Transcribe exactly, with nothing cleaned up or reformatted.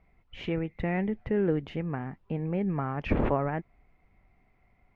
She returned to Lujima in mid-March for a